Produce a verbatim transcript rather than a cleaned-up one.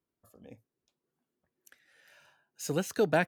for me. So let's go back